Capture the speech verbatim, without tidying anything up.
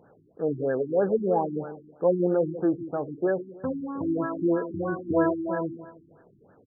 in here. But there's a one. Go ahead and make a piece of something. Just one, one, one, one, one.